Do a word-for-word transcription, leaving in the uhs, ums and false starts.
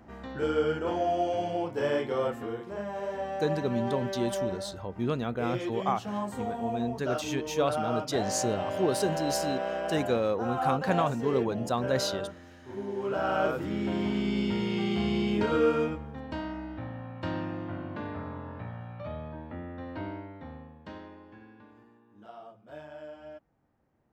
le long des golfes clairs。跟这个民众接触的时候，比如说你要跟他说啊，你们我们这个需需要什么样的建设啊，或者甚至是这个我们常常看到很多的文章在写。